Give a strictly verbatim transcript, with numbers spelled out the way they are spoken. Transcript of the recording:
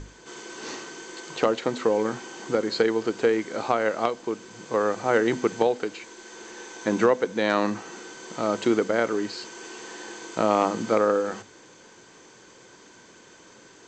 charge controller that is able to take a higher output or a higher input voltage and drop it down uh, to the batteries uh, that are